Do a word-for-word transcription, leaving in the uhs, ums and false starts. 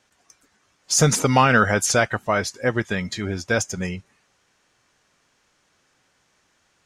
Since the miner had sacrificed everything to his destiny.